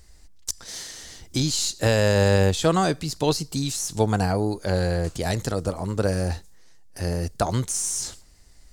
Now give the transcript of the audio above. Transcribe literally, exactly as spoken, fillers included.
ist äh, schon noch etwas Positives, wo man auch äh, die einen oder anderen äh, Tanz